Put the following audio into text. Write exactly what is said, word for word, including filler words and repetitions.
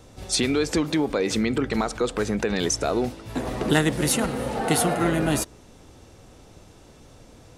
siendo este último padecimiento el que más casos presenta en el estado. La depresión, que es un problema de